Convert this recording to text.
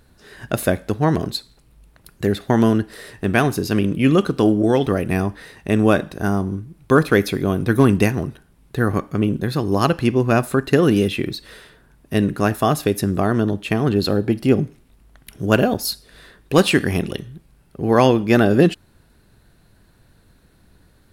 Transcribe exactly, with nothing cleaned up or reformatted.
affect the hormones. There's hormone imbalances. I mean, you look at the world right now and what um, birth rates are going, they're going down. There, I mean, there's a lot of people who have fertility issues, and glyphosate's environmental challenges are a big deal. What else? Blood sugar handling. We're all going to eventually